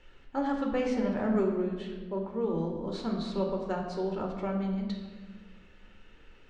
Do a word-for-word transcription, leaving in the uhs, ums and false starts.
I'll have a basin of arrowroot or gruel or some slop of that sort after a minute.